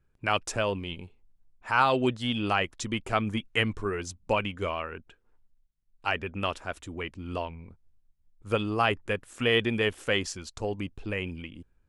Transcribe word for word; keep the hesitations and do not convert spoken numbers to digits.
Now tell me, how would ye like to become the Emperor's bodyguard? I did not have to wait long. The light that flared in their faces told me plainly